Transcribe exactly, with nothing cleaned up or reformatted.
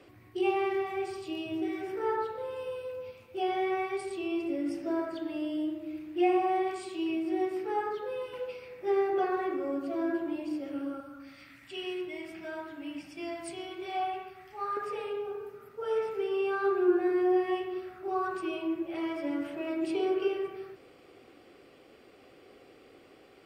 Yes, Jesus loves me. Yes, Jesus loves me. Yes, Jesus loves me. The Bible tells me so. Jesus loves me still today, wanting with me on my way, wanting as a friend to give.